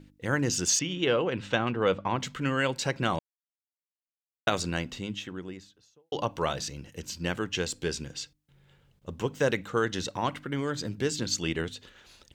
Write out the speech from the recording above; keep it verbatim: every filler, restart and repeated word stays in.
Erin is the C E O and founder of Entrepreneurial Technology. In twenty nineteen, she released Soul Uprising, It's Never Just Business, a book that encourages entrepreneurs and business leaders